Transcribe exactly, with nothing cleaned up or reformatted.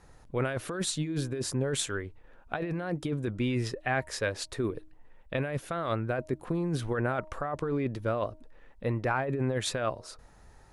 When I first used this nursery, I did not give the bees access to it, and I found that the queens were not properly developed and died in their cells.